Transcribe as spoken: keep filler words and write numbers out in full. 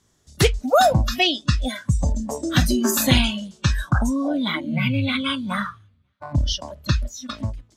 Groovy. How do you say? Oh la la la la la la.